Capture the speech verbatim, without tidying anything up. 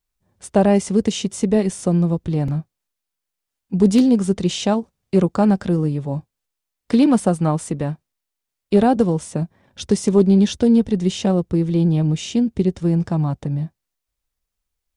стараясь вытащить себя из сонного плена. Будильник затрещал, и рука накрыла его. Клим осознал себя и радовался, что сегодня ничто не предвещало появления мужчин перед военкоматами.